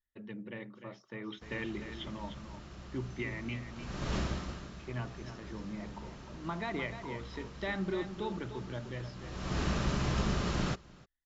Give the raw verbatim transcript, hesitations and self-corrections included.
bed and breakfast e ostelli che sono più pieni che in altre stagioni, ecco. Magari ecco, settembre-ottobre potrebbe essere